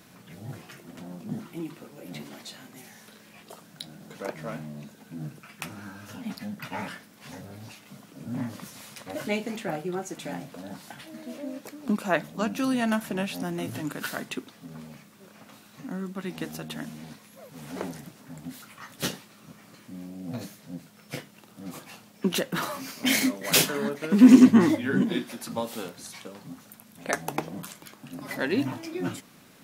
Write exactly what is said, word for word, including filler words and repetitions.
And you put way too much on there. Could I try? Let Nathan try. He wants to try. Okay, let Juliana finish, then Nathan could try too. Everybody gets a turn. J with it. You're, it, it's about to spill. Okay. Ready?